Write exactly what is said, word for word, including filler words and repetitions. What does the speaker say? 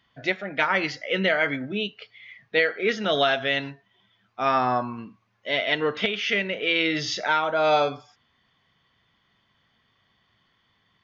different guys in there every week. There is an eleven, um, and, and rotation is out of